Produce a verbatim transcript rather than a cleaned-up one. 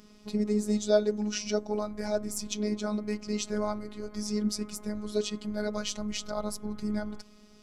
T V'de izleyicilerle buluşacak olan Deha dizisi için heyecanlı bekleyiş devam ediyor. Dizi yirmi sekiz Temmuz'da çekimlere başlamıştı. Aras Bulut İynemli